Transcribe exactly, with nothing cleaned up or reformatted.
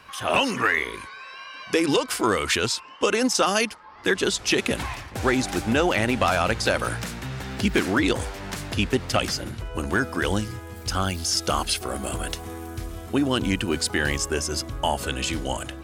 hungry. They look ferocious, but inside, they're just chicken, raised with no antibiotics ever. Keep it real. Keep it Tyson. When we're grilling, time stops for a moment. We want you to experience this as often as you want.